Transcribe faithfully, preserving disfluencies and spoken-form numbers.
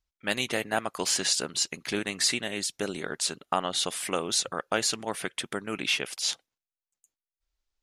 Many dynamical systems, including Sinai's billiards and Anosov flows, are isomorphic to Bernoulli shifts.